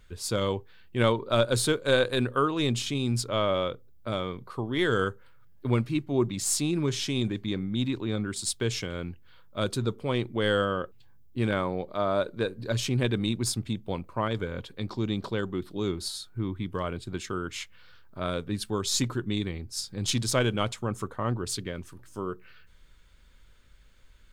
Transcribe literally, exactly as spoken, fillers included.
So, you know, uh, so, uh, and early in Sheen's uh, uh, career, when people would be seen with Sheen, they'd be immediately under suspicion uh, to the point where, you know, uh, that uh, Sheen had to meet with some people in private, including Claire Booth Luce, who he brought into the church. Uh, these were secret meetings, and she decided not to run for Congress again for, for